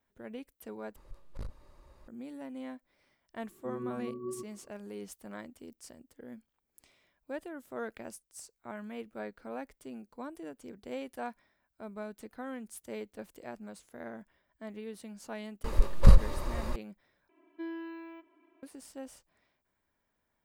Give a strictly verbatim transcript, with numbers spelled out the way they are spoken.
predict the weather for millennia, and formally since at least the nineteenth century. Weather forecasts are made by collecting quantitative data about the current state of the atmosphere and using scientific understanding processes